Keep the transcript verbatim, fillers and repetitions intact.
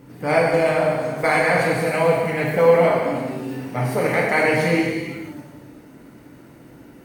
بعد بعد عشر سنوات من الثورة ما صلحت على شيء.